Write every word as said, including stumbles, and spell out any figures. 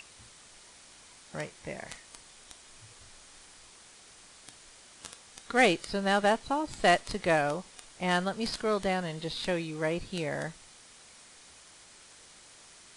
right there. Great, so now that's all set to go. And let me scroll down and just show you right here.